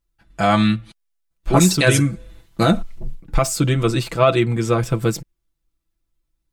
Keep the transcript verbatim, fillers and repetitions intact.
Ähm, passt, und zu er, dem, ne? passt zu dem, was ich gerade eben gesagt habe, weil es